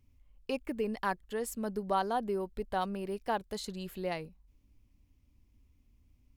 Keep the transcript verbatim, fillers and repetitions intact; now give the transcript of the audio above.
ਇਕ ਦਿਨ ਐਕਟਰੈਸ ਮਧੂਬਾਲਾ ਦਿਓ ਪਿਤਾ ਮੇਰੇ ਘਰ ਤਸ਼ਰੀਫ ਲਿਆਏ.